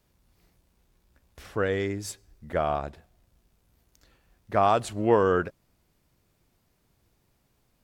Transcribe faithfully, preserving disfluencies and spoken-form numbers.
Praise God. God's word